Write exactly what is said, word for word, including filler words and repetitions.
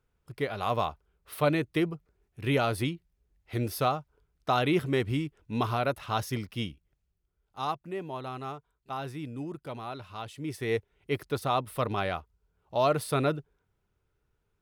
کے علاوہ فن طب، ریاضی، ہندسہ، تاریخ میں بھی مہارت حاصل کی آپ نے مولانا قاضی نور کمال ہاشمی سے اکتساب فرمایا اور سند